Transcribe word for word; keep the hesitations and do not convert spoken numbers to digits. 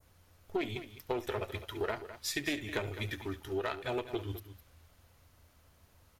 Qui, oltre alla pittura, si dedica alla viticoltura e alla produzione.